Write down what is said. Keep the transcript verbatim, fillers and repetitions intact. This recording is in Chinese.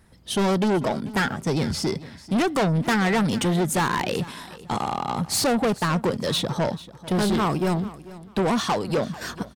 说例如拱大这件事，你觉得拱大让你就是在呃社会打滚的时候，就是很好用，多好用。